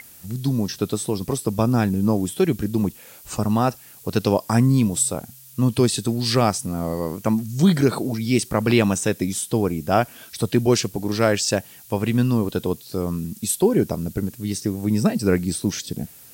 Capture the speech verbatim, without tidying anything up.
выдумывать что-то сложное. Просто банальную новую историю придумать, формат вот этого анимуса. Ну, то есть это ужасно. Там в играх уже есть проблемы с этой историей, да, что ты больше погружаешься во временную вот эту вот э, историю. Там, например, если вы не знаете, дорогие слушатели,